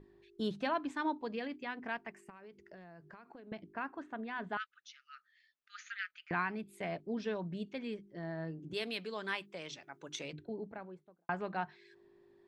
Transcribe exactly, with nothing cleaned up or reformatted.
I htjela bih samo podijeliti jedan kratak savjet kako, je, kako sam ja započela postavljati granice užoj obitelji gdje mi je bilo najteže na početku, upravo iz tog razloga